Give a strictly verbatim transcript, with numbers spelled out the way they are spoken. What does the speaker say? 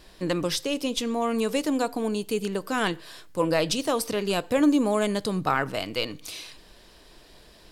dhe mbështetjen që morën jo vetëm nga komuniteti lokal, por nga e gjitha Australia perëndimore në të mbar vendin.